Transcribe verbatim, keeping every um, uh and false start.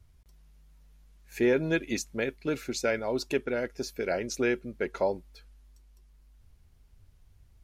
Ferner ist Mettler für sein ausgeprägtes Vereinsleben bekannt.